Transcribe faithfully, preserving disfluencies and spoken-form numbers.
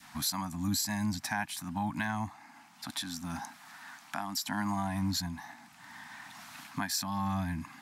with some of the loose ends attached to the boat now, such as the bow and stern lines and my saw and